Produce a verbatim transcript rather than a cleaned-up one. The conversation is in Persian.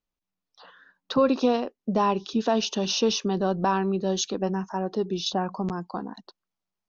طوری که در کیفش تا شش مداد برمی‌داشت که به نفرات بیشتر کمک کند.